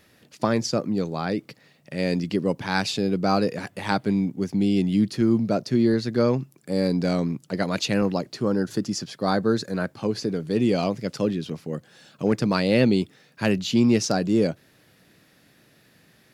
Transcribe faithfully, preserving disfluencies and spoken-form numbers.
find something you like and you get real passionate about it. It happened with me in YouTube about two years ago. And um, I got my channel to like two hundred fifty subscribers, and I posted a video. I don't think I've told you this before. I went to Miami, had a genius idea.